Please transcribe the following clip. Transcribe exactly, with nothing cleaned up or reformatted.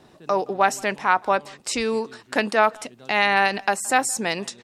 Western Papua to conduct an assessment